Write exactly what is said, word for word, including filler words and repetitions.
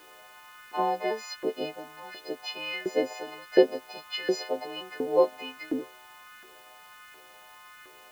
Fathers were even moved to choose their sons as the teachers of the world they knew.